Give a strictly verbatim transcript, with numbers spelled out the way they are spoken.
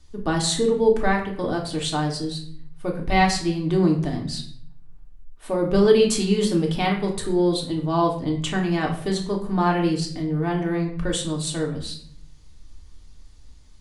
by suitable practical exercises for capacity in doing things, for ability to use the mechanical tools involved in turning out physical commodities and rendering personal service.